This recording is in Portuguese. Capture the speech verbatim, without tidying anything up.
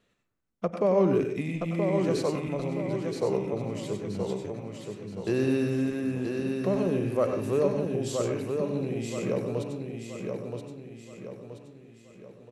Ah pá, olha, e já sabes mais ou menos aqui fala para o estilo de música. Eh, Pá, vai, vai algum concerto e algumas, e algumas, e algumas.